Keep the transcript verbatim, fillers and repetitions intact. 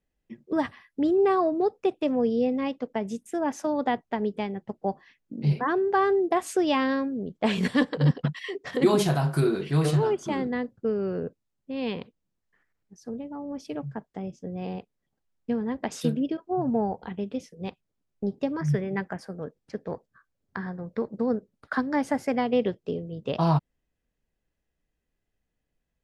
うわ、みんな思ってても言えないとか、実はそうだったみたいなとこ、ええ。バンバン出すやん、みたいな うん、容赦なく、容赦な容赦く。なく、ねえ、それが面白かったですね。でもなんか、シビル王もあれですね。似てますね。なんかその、ちょっと、あの、ど、どう、考えさせられるっていう意味で。あ